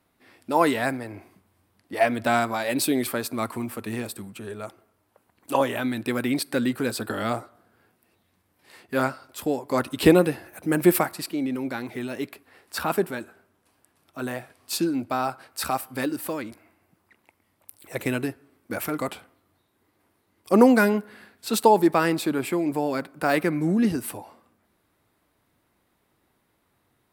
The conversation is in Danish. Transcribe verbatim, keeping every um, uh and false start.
Nå ja, men, ja, men der var ansøgningsfristen var kun for det her studie, eller nå ja, men det var det eneste, der lige kunne lade sig gøre. Jeg tror godt, I kender det, at man vil faktisk egentlig nogle gange heller ikke træffe et valg, og lade tiden bare træffe valget for en. Jeg kender det i hvert fald godt. Og nogle gange, så står vi bare i en situation, hvor at der ikke er mulighed for